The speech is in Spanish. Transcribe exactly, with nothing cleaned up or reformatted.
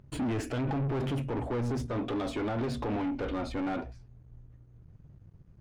y están compuestos por jueces tanto nacionales como internacionales.